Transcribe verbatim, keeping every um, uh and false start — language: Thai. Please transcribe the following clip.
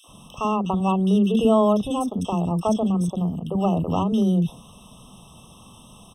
ถ้าบางวันมีวิดีโอที่น่าสนใจเราก็จะนำเสนอด้วยหรือว่ามี